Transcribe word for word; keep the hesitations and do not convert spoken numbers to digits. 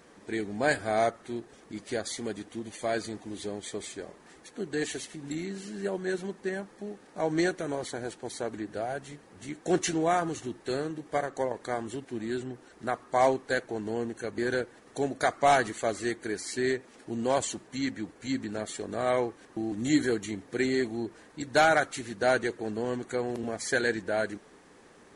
emprego mais rápido e que, acima de tudo, faz inclusão social. Isso nos deixa felizes e, ao mesmo tempo, aumenta a nossa responsabilidade de continuarmos lutando para colocarmos o turismo na pauta econômica beira como capaz de fazer crescer o nosso P I B, o P I B nacional, o nível de emprego e dar à atividade econômica uma celeridade.